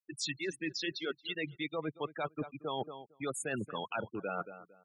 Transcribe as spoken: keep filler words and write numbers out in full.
trzydziesty trzeci odcinek biegowych podcastów i tą piosenką Artura